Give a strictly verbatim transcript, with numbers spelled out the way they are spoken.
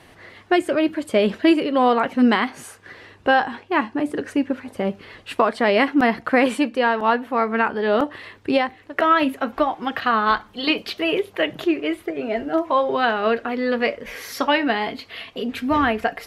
makes it really pretty. Please ignore like the mess, but yeah, it makes it look super pretty. Just thought I'd show you my creative D I Y before I run out the door. But yeah, guys, I've got my car. Literally, it's the cutest thing in the whole world. I love it so much. It drives like